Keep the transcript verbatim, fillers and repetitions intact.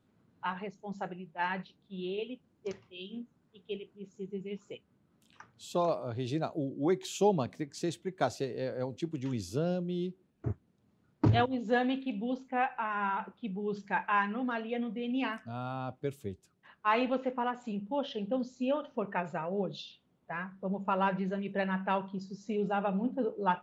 a responsabilidade que ele detém e que ele precisa exercer. Só, Regina, o, o exoma, queria que você explicasse, é, é um tipo de um exame? É um exame que busca a, que busca a anomalia no D N A. Ah, perfeito. Aí você fala assim, poxa, então se eu for casar hoje, tá? Vamos falar de exame pré-natal, que isso se usava muito lá